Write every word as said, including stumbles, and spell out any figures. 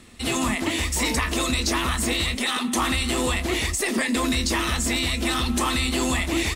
Sitaki unicharazie kila mtu anijue, sipendi unicharazie kila mtu anijue.